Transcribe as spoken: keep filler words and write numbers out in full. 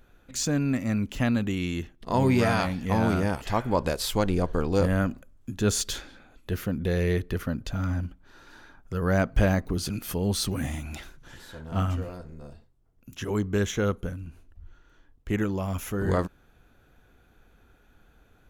Nixon and Kennedy. Oh yeah. yeah. Oh yeah. Talk about that sweaty upper lip. Yeah. Just different day, different time. The Rat Pack was in full swing. Sinatra um, and the Joey Bishop and Peter Lawford. Whoever.